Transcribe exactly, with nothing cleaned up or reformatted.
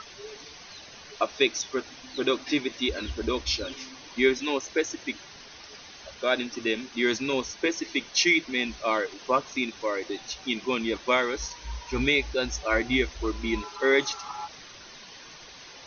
affects pro productivity and production. There is no specific, according to them, there is no specific treatment or vaccine for the chikungunya virus. Jamaicans are therefore being urged